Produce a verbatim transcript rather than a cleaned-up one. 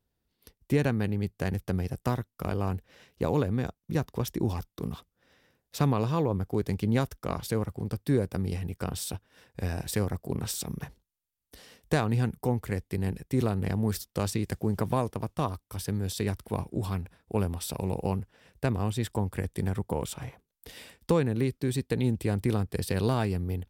Tiedämme nimittäin, että meitä tarkkaillaan ja olemme jatkuvasti uhattuna. Samalla haluamme kuitenkin jatkaa seurakuntatyötä mieheni kanssa seurakunnassamme. Tämä on ihan konkreettinen tilanne ja muistuttaa siitä, kuinka valtava taakka se myös se jatkuva uhan olemassaolo on. Tämä on siis konkreettinen rukousaihe. Toinen liittyy sitten Intian tilanteeseen laajemmin.